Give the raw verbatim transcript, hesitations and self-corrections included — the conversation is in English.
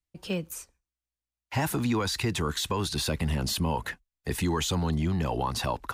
Kids. Half of U S kids are exposed to secondhand smoke. If you or someone you know wants help,